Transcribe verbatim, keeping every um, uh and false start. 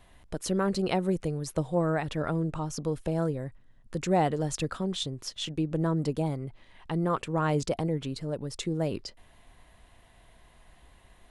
But surmounting everything was the horror at her own possible failure, the dread lest her conscience should be benumbed again, and not rise to energy till it was too late.